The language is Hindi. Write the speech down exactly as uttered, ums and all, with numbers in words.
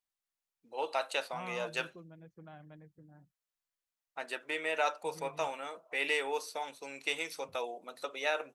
बहुत अच्छा सॉन्ग है हाँ यार। हाँ जब बिल्कुल, मैंने सुना है, मैंने सुना है। हाँ, जब भी मैं रात को जी सोता जी। हूँ ना, पहले वो सॉन्ग सुन के ही सोता हूँ। मतलब यार,